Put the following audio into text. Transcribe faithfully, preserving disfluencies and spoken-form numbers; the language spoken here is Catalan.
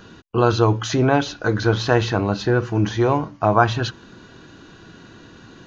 Les auxines exerceixen la seva funció a baixes concentracions.